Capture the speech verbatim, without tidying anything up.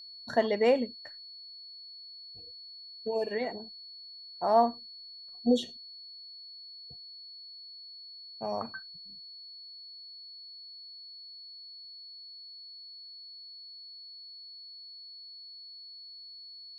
خلي بالك. والرئة. اه. مش. اه.